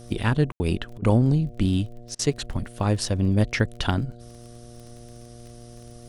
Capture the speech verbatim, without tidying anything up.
the added weight would only be six point five seven metric tons.